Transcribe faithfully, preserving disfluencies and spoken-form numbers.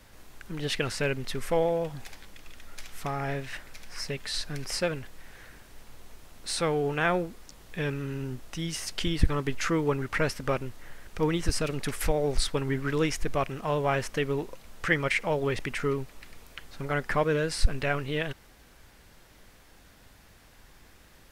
I'm just gonna set them to four, five, six, and seven. So now um, these keys are gonna be true when we press the button, but we need to set them to false when we release the button, otherwise they will pretty much always be true. So I'm gonna copy this and down here